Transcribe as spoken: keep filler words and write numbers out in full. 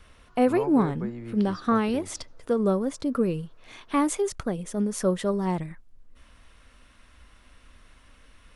Everyone, from the highest to the lowest degree, has his place on the social ladder.